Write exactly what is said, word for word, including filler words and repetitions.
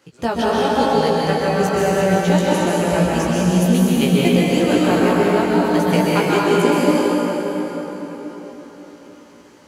Также выполнены, так как избирательные участки практически не изменили. Это первая проблема возможности, а это дело